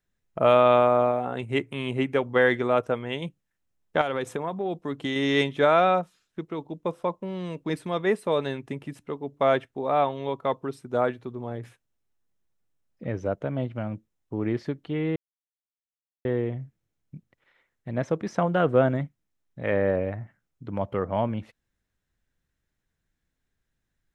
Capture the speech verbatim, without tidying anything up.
ah, em, He- em Heidelberg lá também. Cara, vai ser uma boa, porque a gente já se preocupa só com, com isso uma vez só, né? Não tem que se preocupar, tipo, ah, um local por cidade e tudo mais. Exatamente, mano. Por isso que é é nessa opção da van, né? É, do motorhome,